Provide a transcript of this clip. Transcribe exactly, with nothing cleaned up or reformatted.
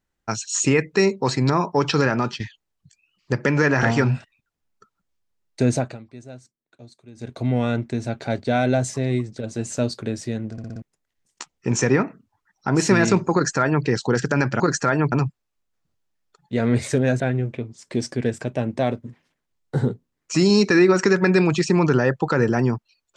las siete o si no, ocho de la noche. Depende de la región. Ah, entonces acá empieza a os- a oscurecer como antes, acá ya a las seis ya se está oscureciendo. ¿En serio? A mí se me hace un Sí, poco extraño que oscurezca tan temprano. Extraño, no. y a mí se me hace año que, os- que oscurezca tan tarde. Sí, te digo, es que depende muchísimo de la época del año.